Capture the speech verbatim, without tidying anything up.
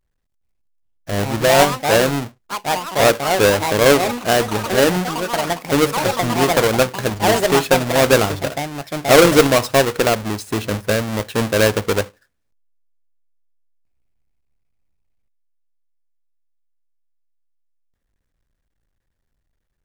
ادي بقى فاهم وقت فراغ قاعد زهقان ونفتح الكمبيوتر ولا نفتح البلاي ستيشن ونقعد نلعب بقى، او انزل مع اصحابك العب بلاي ستيشن فاهم ماتشين تلاتة كده.